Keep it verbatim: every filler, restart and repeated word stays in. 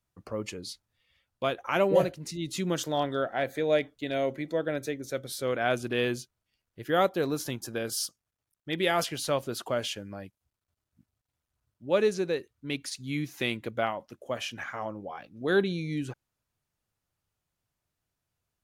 approaches. But I don't yeah. want to continue too much longer. I feel like, you know, people are going to take this episode as it is. If you're out there listening to this, maybe ask yourself this question. Like, what is it that makes you think about the question how and why? Where do you use